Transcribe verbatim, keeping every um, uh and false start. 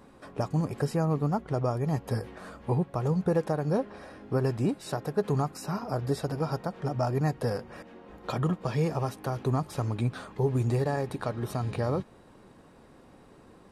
ලකුණු එකසිය අනූ තුනක් ලබාගෙන ඇත. ඔහු පළමු පෙර තරඟ වලදී ශතක තුනක් සහ අර්ධ ශතක හතක් ලබාගෙන ඇත. කඩුළු පහේ අවස්ථා තුනක් සමගින් ඔහු බිඳේරා ඇති කඩුළු සංඛ්‍යාව